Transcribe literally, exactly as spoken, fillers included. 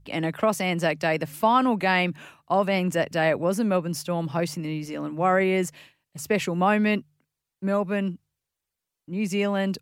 And across Anzac Day, the final game of Anzac Day, it was the Melbourne Storm hosting the New Zealand Warriors. A special moment. Melbourne, New Zealand,